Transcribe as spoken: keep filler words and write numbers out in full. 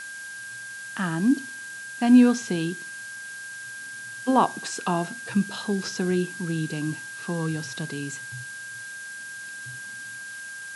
And then you will see blocks of compulsory reading for your studies.